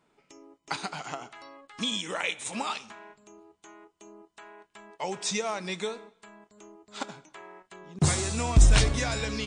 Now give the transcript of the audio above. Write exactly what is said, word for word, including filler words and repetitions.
Me right for mine. O T R, nigga. You know, you know, instead of y'all, let me.